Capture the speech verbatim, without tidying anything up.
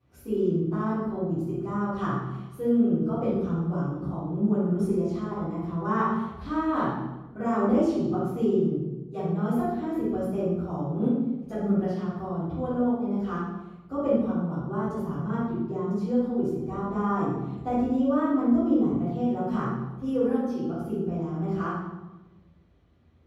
วัคซีนต้านโควิด สิบเก้า ค่ะซึ่งก็เป็นความหวังของมวลมนุษยชาตินะคะว่าถ้าเราได้ฉีดวัคซีนอย่างน้อยสัก ห้าสิบเปอร์เซ็นต์ ของจำนวนประชากรทั่วโลกเนี่ยนะคะก็เป็นความหวังว่าจะสามารถหยุดยั้งเชื้อโควิด สิบเก้า ได้แต่ทีนี้ว่ามันก็มีหลายประเทศแล้วค่ะที่เริ่มฉีดวัคซีนไปแล้วนะคะ